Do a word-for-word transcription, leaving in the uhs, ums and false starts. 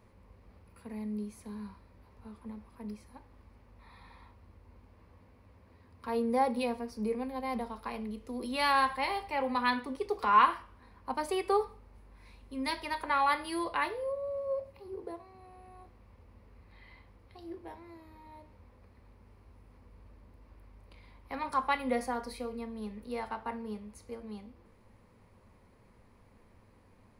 Keren Disa. Apa kenapa Kak Disa? Kak Indah di Efek Sudirman katanya ada K K N gitu. Iya, kayak kayak rumah hantu gitu kah? Apa sih itu? Indah, kita kenalan yuk. Ayo, ayo banget. Ayo banget. Emang kapan Indah satu show-nya Min? Iya, kapan Min? Spill Min.